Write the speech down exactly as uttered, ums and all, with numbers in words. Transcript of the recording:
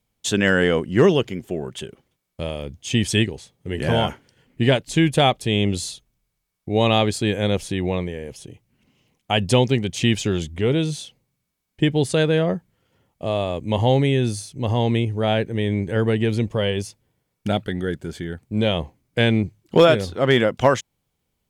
scenario you're looking forward to? Uh, Chiefs Eagles. I mean, yeah. come on. You got two top teams, one obviously in N F C, one in the A F C. I don't think the Chiefs are as good as people say they are. Uh, Mahomes is Mahomes, right? I mean, everybody gives him praise. Not been great this year. No. And well, that's, you know, I mean, partially